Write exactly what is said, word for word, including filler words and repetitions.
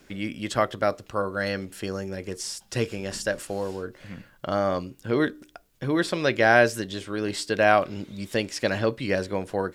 You you talked about the program feeling like it's taking a step forward. Mm-hmm. Um, who are who are some of the guys that just really stood out and you think is going to help you guys going forward?